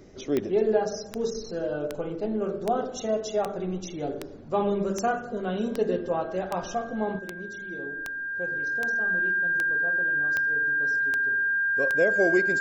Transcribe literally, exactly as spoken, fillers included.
El le-a spus corintenilor doar ceea ce a primit și el. V-am învățat înainte de toate, așa cum am primit și eu, că Hristos a murit pentru păcatele noastre după Scripturi. Therefore we can